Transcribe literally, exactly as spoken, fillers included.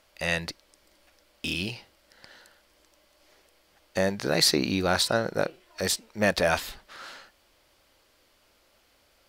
and E. And did I say E last time? That I meant F.